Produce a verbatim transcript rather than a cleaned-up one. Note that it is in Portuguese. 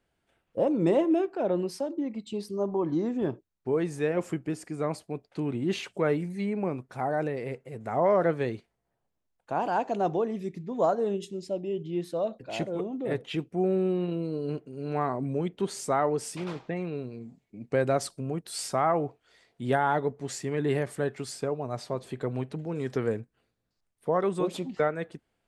É mesmo, é, cara? Eu não sabia que tinha isso na Bolívia. Pois é, eu fui pesquisar uns pontos turísticos aí vi, mano. Caralho, é, é é da hora, velho. Caraca, na Bolívia, aqui do lado, a gente não sabia disso, ó. É tipo, é Caramba. tipo um, uma, muito sal, assim, não tem um, um pedaço com muito sal e a água por cima ele reflete o céu, mano. A foto fica muito bonita, velho. Fora os outros Poxa, que, lugares, né?